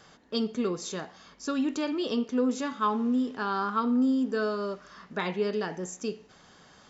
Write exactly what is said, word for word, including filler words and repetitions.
Enclosure. So you tell me enclosure, how many uh, how many the barrier la the stick?